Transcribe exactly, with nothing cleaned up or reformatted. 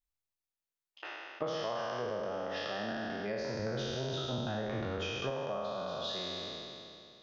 Versprochen wurde der Stein an diversen Festivals und einigen deutschen Blockbusters zu sehen.